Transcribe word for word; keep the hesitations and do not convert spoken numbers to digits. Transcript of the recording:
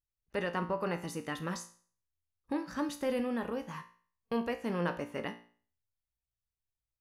Pero tampoco necesitas más. Un hámster en una rueda, un pez en una pecera.